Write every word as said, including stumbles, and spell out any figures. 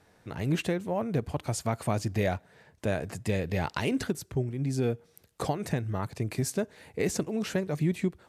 eingestellt worden. Der Podcast war quasi der, der, der, der Eintrittspunkt in diese Content-Marketing-Kiste. Er ist dann umgeschwenkt auf YouTube